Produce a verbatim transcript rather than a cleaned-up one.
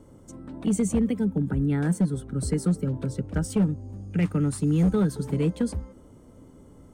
y se sienten acompañadas en sus procesos de autoaceptación, reconocimiento de sus derechos